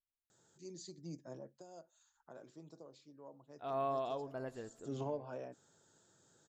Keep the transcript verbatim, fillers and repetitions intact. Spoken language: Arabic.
دي ال سي جديد انا لعبتها على ألفين وتلاتة وعشرين اللي هو ما كانت اه اول ما نزلت في ظهورها يعني.